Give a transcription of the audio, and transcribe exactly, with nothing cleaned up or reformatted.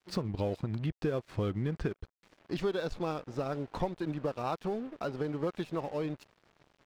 Unterstützung brauchen, gibt er folgenden Tipp. Ich würde erstmal sagen, kommt in die Beratung. Also wenn du wirklich noch orientiert